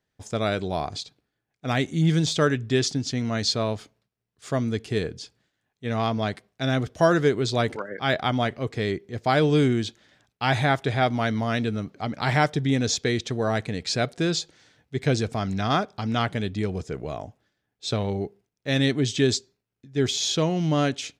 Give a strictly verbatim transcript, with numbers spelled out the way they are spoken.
that I had lost. And I even started distancing myself from the kids. You know, I'm like, and I was part of it was like, right. I, I'm like, okay, if I lose, I have to have my mind in the, I mean, I have to be in a space to where I can accept this, because if I'm not, I'm not going to deal with it well. So, and it was just, there's so much